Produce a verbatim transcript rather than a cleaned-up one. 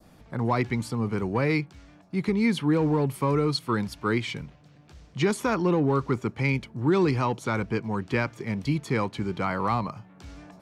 and wiping some of it away, you can use real-world photos for inspiration. Just that little work with the paint really helps add a bit more depth and detail to the diorama.